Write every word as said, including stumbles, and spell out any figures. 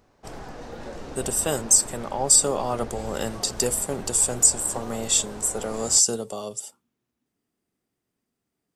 The defense can also audible into different defensive formations that are listed above.